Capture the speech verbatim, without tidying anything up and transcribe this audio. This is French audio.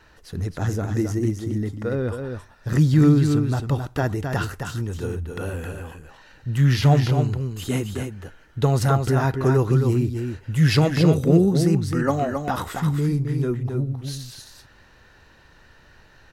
Ce n'est pas un baiser qui l'ait peur. Rieuse m'apporta des tartines de beurre, du jambon tiède dans un plat colorié, du jambon rose et blanc parfumé d'une gousse.